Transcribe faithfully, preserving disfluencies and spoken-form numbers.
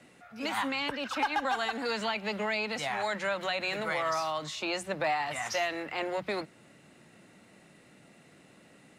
Miss yeah. Mandy Chamberlain, who is like the greatest yeah. wardrobe lady the in the greatest. world. She is the best. Yes. And, and Whoopi...